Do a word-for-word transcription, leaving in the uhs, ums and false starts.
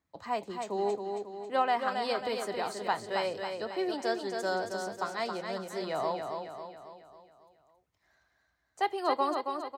我派提出，肉类行业对此表示反对，有批评者指责这是妨碍言论自由。在苹果公司